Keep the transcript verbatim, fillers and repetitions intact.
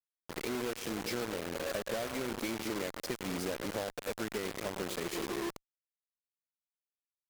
English and German. I value engaging activities that involve everyday conversation.